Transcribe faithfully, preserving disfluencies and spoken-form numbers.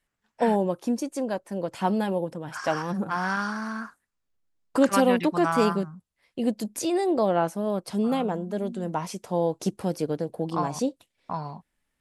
어, 막 김치찜 같은 거 다음날 먹으면 더 맛있잖아. 아, 그런 그것처럼 똑같아. 이거, 요리구나. 이것도 찌는 거라서 전날 만들어두면 아, 맛이 더 깊어지거든, 고기 어, 맛이. 어.